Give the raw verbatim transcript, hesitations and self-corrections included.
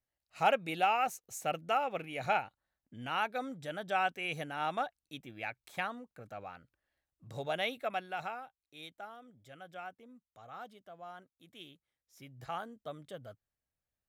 हर् बिलास् सर्दावर्यः नागं जनजातेः नाम इति व्याख्यां कृतवान्, भुवनैकमल्लः एतां जनजातिं पराजितवान् इति सिद्धान्तं च दत्तवान्।